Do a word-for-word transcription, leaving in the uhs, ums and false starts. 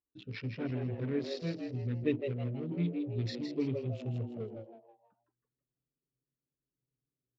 Suscitare l'interesse degli addetti ai lavori e dei singoli consumatori.